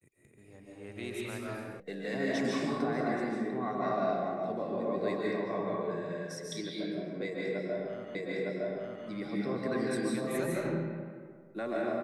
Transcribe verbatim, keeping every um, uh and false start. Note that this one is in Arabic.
يعني هي دي اسمها كده؟ اللي هي مش محطوطة عادي، مش محطوطة على طبق وبيقطعوا السكينة بتاعت الملوخية دي، لأ. اه. دي بيحطوها كده بيسووها بيسووها في بيتزا. الزيت. لا لا لا.